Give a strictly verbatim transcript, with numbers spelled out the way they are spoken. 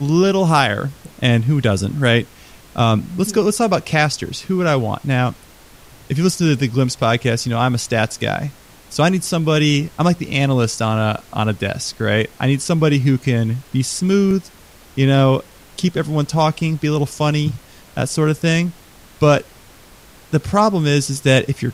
little higher, and who doesn't, right? Um, let's go. Let's talk about casters. Who would I want? Now, if you listen to the Glimpse podcast, you know I'm a stats guy, so I need somebody. I'm like the analyst on a on a desk, right? I need somebody who can be smooth, you know, keep everyone talking, be a little funny, that sort of thing. But the problem is, is that if you're